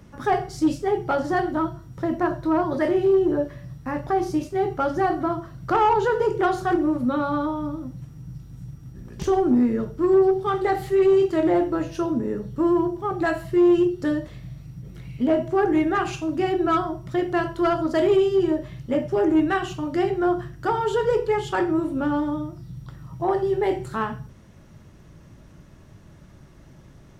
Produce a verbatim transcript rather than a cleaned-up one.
Après, si ce n'est pas avant, prépare-toi, on arrive. Après, si ce n'est pas avant, quand je déclencherai le mouvement. Bochons mûrs pour prendre la fuite, les bochons mûrs pour prendre la fuite. Les poilus marcheront gaiement, prépare-toi Rosalie, les poilus marcheront gaiement quand je déclencherai le mouvement. On y mettra